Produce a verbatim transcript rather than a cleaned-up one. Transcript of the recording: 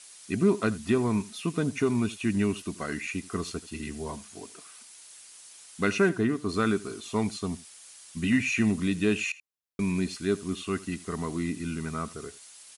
и был отделан с утонченностью, не уступающей красоте его обводов. Большая каюта, залитая солнцем, бьющим в глядящий след высокие кормовые иллюминаторы,